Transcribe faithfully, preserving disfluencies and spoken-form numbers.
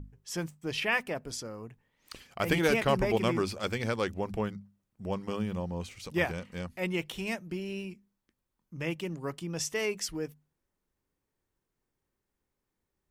since the Shaq episode. I think it had comparable numbers. These... I think it had like one point one million almost or something yeah. like that. Yeah. And you can't be making rookie mistakes with